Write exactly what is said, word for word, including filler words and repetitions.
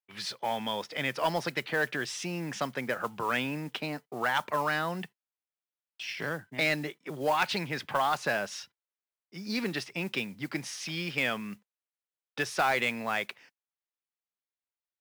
almost, and it's almost like the character is seeing something that her brain can't wrap around. Sure. Yeah. And watching his process, even just inking, you can see him deciding like,